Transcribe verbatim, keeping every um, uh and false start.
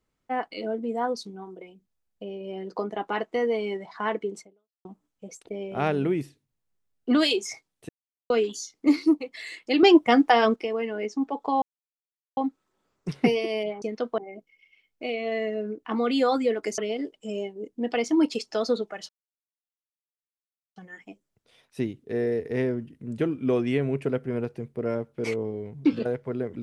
He olvidado su nombre. Eh, el contraparte de, de Harvey, el celoso. Este... Ah, Luis. Luis. Sí. Luis. Él me encanta, aunque bueno, es un poco... Eh, siento pues eh, amor y odio lo que es sobre él. Eh, me parece muy chistoso su personaje. Sí, eh, eh, yo lo odié mucho las primeras temporadas, pero ya después le,